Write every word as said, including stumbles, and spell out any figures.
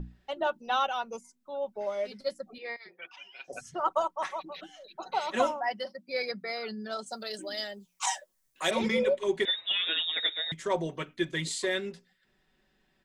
end up not on the school board. You disappear. So, you know, I disappear, you're buried in the middle of somebody's land. I don't mean to poke it in trouble, but did they send